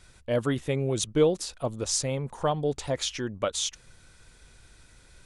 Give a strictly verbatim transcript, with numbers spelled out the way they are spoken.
Everything was built of the same crumble-textured but